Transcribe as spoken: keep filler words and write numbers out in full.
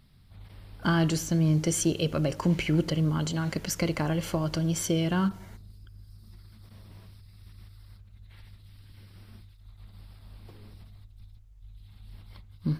Ah, giustamente, sì. E vabbè, il computer immagino anche per scaricare le foto ogni sera.